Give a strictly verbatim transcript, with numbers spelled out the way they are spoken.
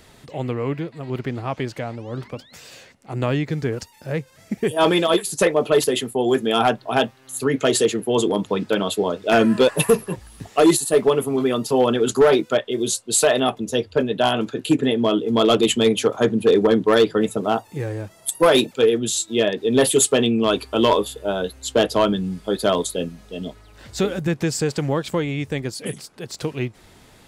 on the road, that would have been the happiest guy in the world. But and now you can do it, eh? Yeah, I mean, I used to take my PlayStation four with me. I had I had three PlayStation fours at one point. Don't ask why. Um, but I used to take one of them with me on tour, and it was great. But it was the setting up and taking, putting it down and put, keeping it in my in my luggage, making sure, hoping that it won't break or anything like that. Yeah, yeah. It's great, but it was yeah. Unless you're spending like a lot of uh, spare time in hotels, then they're not. So uh, this system works for you? You think it's it's it's totally